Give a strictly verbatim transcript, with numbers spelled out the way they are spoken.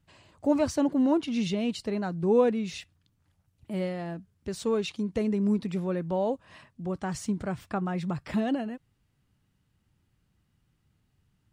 conversando com um monte de gente, treinadores, é, pessoas que entendem muito de voleibol, botar assim para ficar mais bacana, né?